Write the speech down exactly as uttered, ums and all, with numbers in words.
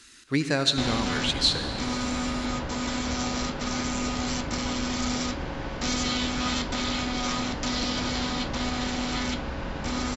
Three thousand dollars, he said.